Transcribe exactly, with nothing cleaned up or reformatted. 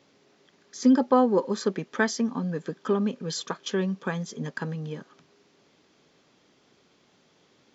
Singapore will also be pressing on with economic restructuring plans in the coming year